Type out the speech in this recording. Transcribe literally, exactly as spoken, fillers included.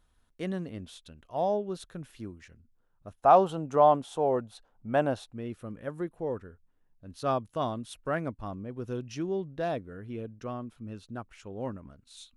In an instant all was confusion. A thousand drawn swords menaced me from every quarter, and Sabthon sprang upon me with a jeweled dagger he had drawn from his nuptial ornaments.